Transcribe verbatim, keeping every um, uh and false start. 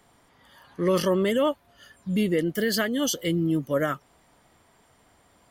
Los Romero viven tres años en Ñuporá.